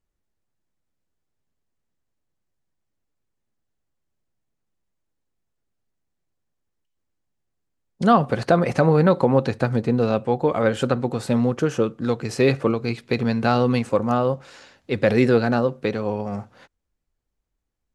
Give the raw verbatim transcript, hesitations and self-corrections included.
No, pero está, está muy bueno cómo te estás metiendo de a poco. A ver, yo tampoco sé mucho, yo lo que sé es por lo que he experimentado, me he informado, he perdido, he ganado, pero